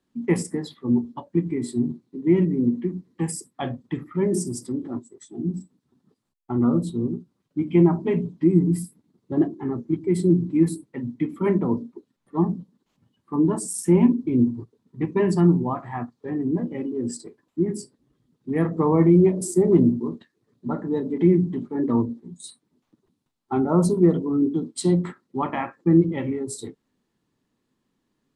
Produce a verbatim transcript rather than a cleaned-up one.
test case from application where we need to test a different system transactions, and also we can apply this when an application gives a different output from from the same input. Depends on what happened in the earlier state. Means we are providing a same input, but we are getting different outputs. And also we are going to check what happened in earlier state.